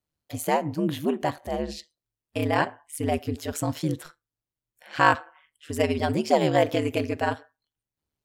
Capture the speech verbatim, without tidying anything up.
Et ça, donc, je vous le partage. Et là, c'est la culture sans filtre. Ah, je vous avais bien dit que j'arriverais à le caser quelque part.